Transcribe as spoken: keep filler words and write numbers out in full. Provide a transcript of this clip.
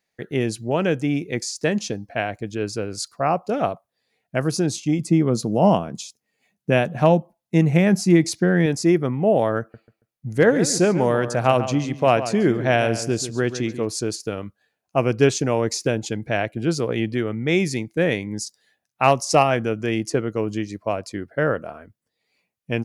is one of the extension packages that has cropped up ever since G T was launched that help enhance the experience even more. Very, Very similar, similar to how, how ggplot two has this rich ecosystem of additional extension packages that let you do amazing things outside of the typical ggplot two paradigm. And